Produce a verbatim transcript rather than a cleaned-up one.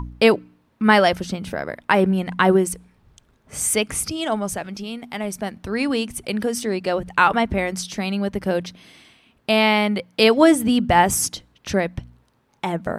it, my life was changed forever. I mean, I was sixteen, almost seventeen, and I spent three weeks in Costa Rica without my parents, training with the coach, and it was the best trip ever.